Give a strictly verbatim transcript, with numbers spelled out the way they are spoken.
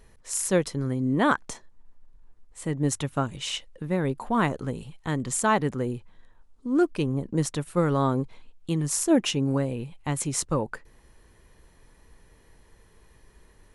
"Certainly not," said Mister Fyshe, very quietly and decidedly, looking at Mister Furlong in a searching way as he spoke.